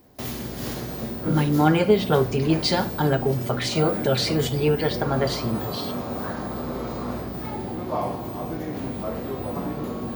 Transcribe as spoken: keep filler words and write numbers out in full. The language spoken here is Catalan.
Maimònides la utilitza en la confecció dels seus llibres de medecines.